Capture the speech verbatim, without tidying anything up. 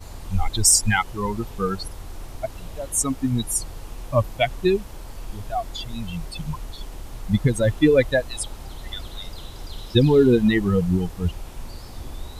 not just snap her over first. I think that's something that's effective without changing too much, because I feel like that is similar to the neighborhood rule first